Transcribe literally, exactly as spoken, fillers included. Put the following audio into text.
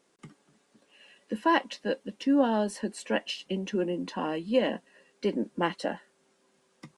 The fact that the two hours had stretched into an entire year didn't matter.